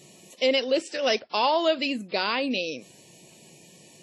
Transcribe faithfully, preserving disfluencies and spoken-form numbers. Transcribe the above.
And it listed like all of these guy names.